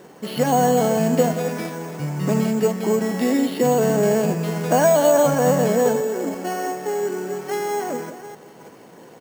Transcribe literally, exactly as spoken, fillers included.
Shanda meninga kurudisha ah.